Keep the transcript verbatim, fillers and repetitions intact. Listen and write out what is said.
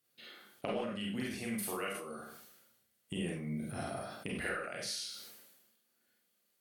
I want to be with him forever in uh, in paradise.